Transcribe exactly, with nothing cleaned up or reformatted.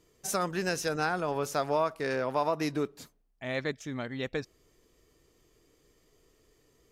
L'Assemblée nationale, on va savoir qu'on va avoir des doutes. Effectivement. Il appelle